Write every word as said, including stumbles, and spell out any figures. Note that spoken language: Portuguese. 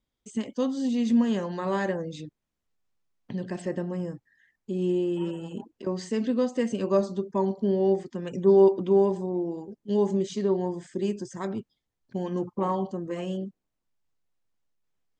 se- todos os dias de manhã, uma laranja no café da manhã. E eu sempre gostei assim, eu gosto do pão com ovo também, do, do ovo, um ovo mexido ou um ovo frito, sabe? Com, no pão também.